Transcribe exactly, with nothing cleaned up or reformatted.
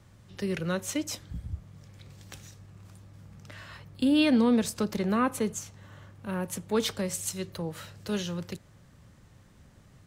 четырнадцать. И номер сто тринадцать, цепочка из цветов. Тоже вот такие.